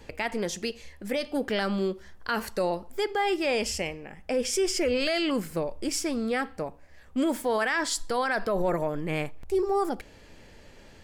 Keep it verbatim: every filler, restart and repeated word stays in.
Κάτι να σου πει, βρε κούκλα μου, αυτό δεν πάει για εσένα. Εσύ είσαι λέλουδο, είσαι νιάτο. Μου φοράς τώρα το γοργονέ. Τι μόδα.